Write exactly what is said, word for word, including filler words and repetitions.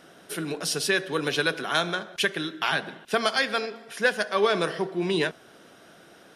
في المؤسسات والمجالات العامة بشكل عادل. ثم أيضا ثلاثة أوامر حكومية